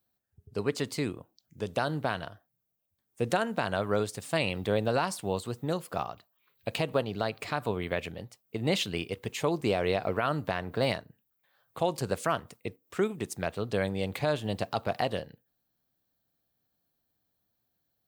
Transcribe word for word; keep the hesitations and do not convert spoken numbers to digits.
The Witcher two, The Dun Banner. The Dun Banner rose to fame during the last wars with Nilfgaard, a Kaedweni light cavalry regiment. Initially, it patrolled the area around Ban Glean. Called to the front, it proved its mettle during the incursion into Upper Edirn.